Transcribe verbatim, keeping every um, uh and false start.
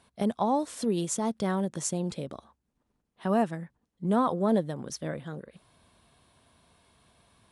and all three sat down at the same table. However, not one of them was very hungry.